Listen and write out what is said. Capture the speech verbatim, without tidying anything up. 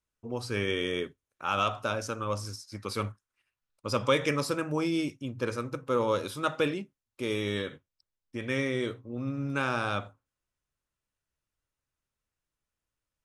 cómo se adapta a esa nueva si- situación. O sea, puede que no suene muy interesante, pero es una peli que tiene una